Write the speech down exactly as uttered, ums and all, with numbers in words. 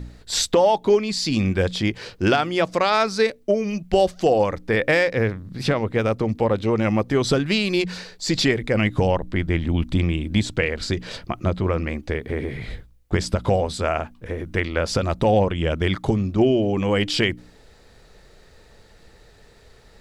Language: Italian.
Sto con i sindaci. La mia frase un po' forte, eh? Eh, diciamo che ha dato un po' ragione a Matteo Salvini. Si cercano i corpi degli ultimi dispersi, ma naturalmente eh, questa cosa eh, della sanatoria, del condono, eccetera.